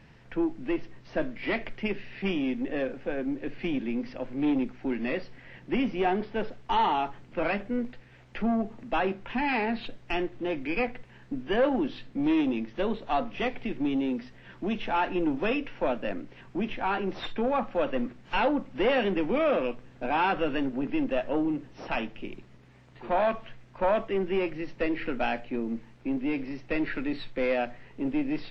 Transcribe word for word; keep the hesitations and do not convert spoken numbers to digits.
to this subjective feel, uh, um, feelings of meaningfulness, these youngsters are threatened to bypass and neglect those meanings, those objective meanings which are in wait for them, which are in store for them out there in the world rather than within their own psyche. Caught, caught in the existential vacuum, in the existential despair, in the